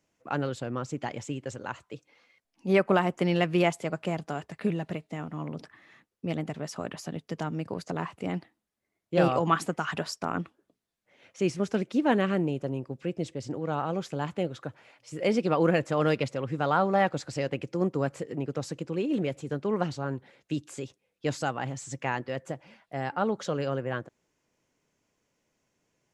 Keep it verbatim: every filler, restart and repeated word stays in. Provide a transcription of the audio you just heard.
analysoimaan sitä, ja siitä se lähti. Ja joku lähetti niille viesti, joka kertoo, että kyllä Britney on ollut mielenterveyshoidossa nyt tammikuusta lähtien, Joo. ei omasta tahdostaan. Siis musta oli kiva nähdä niitä niin kuin Britney Spearsin uraa alusta lähtien, koska siis ensinnäkin mä unohdin, että se on oikeasti ollut hyvä laulaja, koska se jotenkin tuntuu, että niin kuin tossakin tuli ilmi, että siitä on tullut vähän sellainen vitsi jossain vaiheessa se kääntyi. Että se ää, aluksi oli Olivia